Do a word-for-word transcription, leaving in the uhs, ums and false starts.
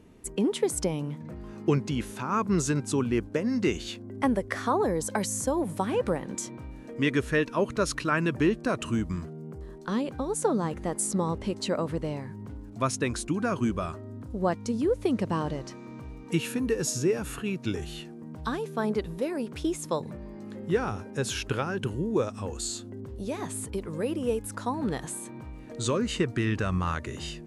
It's interesting. Und die Farben sind so lebendig. And the colors are so vibrant. Mir gefällt auch das kleine Bild da drüben. I also like that small picture over there. Was denkst du darüber? What do you think about it? Ich finde es sehr friedlich. I find it very peaceful. Ja, es strahlt Ruhe aus. Yes, it radiates calmness. Solche Bilder mag ich.